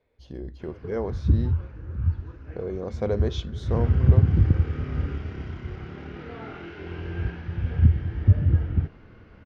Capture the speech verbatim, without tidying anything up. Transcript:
qui, qui est offert aussi. Euh, il y a un salamèche, il me semble.